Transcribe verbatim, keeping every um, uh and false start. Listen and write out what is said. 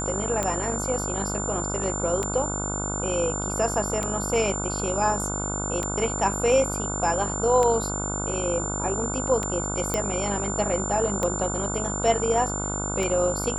obtener la ganancia, sino hacer conocer el producto. Eh, quizás hacer, no sé, te llevas eh, tres cafés y pagas dos, eh, algún tipo que te sea medianamente rentable en cuanto a que no tengas pérdidas, pero sí